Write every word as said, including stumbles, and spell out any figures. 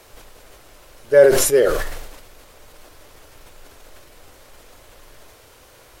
that it's there.